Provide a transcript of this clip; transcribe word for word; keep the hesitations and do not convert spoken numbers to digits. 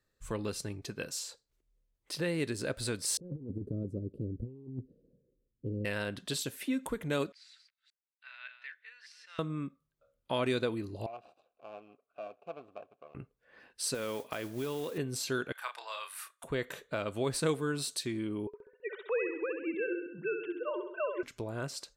for listening to this. Today it is episode seven of the God's Eye campaign, and just a few quick notes. Uh, there is some audio that we lost on uh, Kevin's microphone, so I will insert a couple of quick uh, voiceovers to Blast.